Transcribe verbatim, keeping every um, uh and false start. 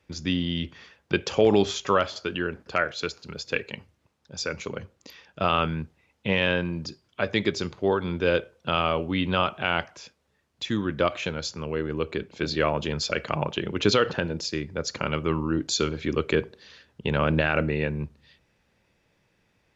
the the total stress that your entire system is taking, essentially. Um, and I think it's important that uh, we not act too reductionist in the way we look at physiology and psychology, which is our tendency. That's kind of the roots of, if you look at, you know, anatomy and